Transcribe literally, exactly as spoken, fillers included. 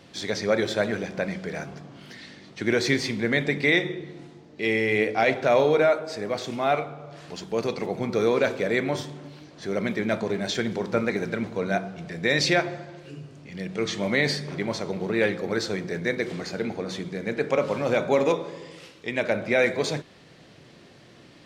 Yo sé que hace varios años la están esperando. Yo quiero decir simplemente que eh, a esta obra se le va a sumar, por supuesto, otro conjunto de obras que haremos, seguramente una coordinación importante que tendremos con la Intendencia. En el próximo mes iremos a concurrir al Congreso de Intendentes, conversaremos con los intendentes para ponernos de acuerdo en una cantidad de cosas.